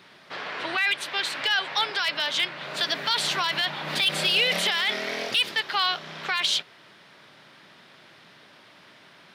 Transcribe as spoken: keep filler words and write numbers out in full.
for where it's supposed to go on diversion, so the bus driver takes a U-turn if the car crash